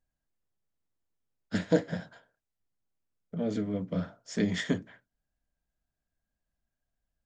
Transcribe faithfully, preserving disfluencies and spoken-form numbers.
Como su papá, sí.